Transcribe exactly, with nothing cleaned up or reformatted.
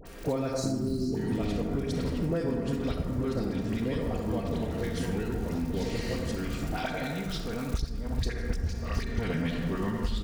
Cualax las propuestas, una evolución de las propuestas del primero al cuarto contexto. Can you explain us the elements?